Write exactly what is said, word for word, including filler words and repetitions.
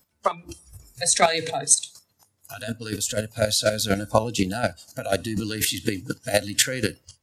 from Australia Post? I don't believe Australia Post owes her an apology, no, but I do believe she's been badly treated.